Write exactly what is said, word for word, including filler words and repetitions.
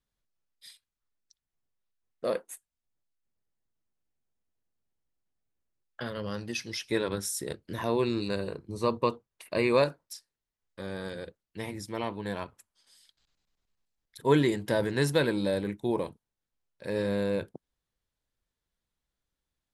طيب انا ما عنديش مشكلة، بس يعني نحاول آه، نظبط في اي وقت. آه، نحجز ملعب ونلعب. قول لي انت بالنسبة لل- للكورة. آه،